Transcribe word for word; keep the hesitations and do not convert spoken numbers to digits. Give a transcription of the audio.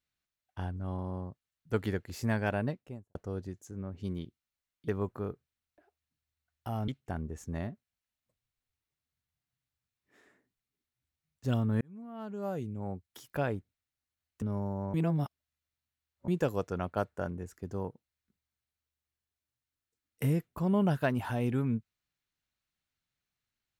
あの、ドキドキしながらね、検査当日の日に、で、僕、あ、行ったんですね。じゃあ、あの、エムアールアイ の機械の、みのま見たことなかったんですけど、え、この中に入るん